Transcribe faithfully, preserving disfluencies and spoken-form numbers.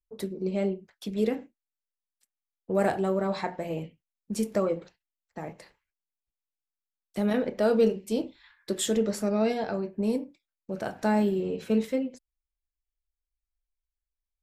اللي هي الكبيرة، ورق لورا وحبهان. دي التوابل بتاعتها. تمام. التوابل دي تبشري بصلاية او اتنين وتقطعي فلفل